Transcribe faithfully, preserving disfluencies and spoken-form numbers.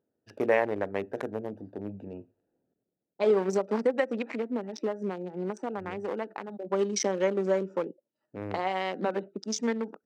مشكلة يعني لمّا يتاخد منهم تلتمية جنيه. أيوه بالضبط، وهتبدأ تجيب حاجات ما لهاش لازمة، يعني مثلًا إمم. عايزة أقول لك أنا موبايلي شغّال وزي الفل، إمم. آآ ما باشتكيش منّه ب